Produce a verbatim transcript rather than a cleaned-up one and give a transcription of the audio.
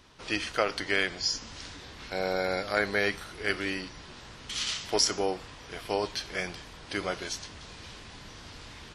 difficult games. Uh, I make every possible effort and do my best.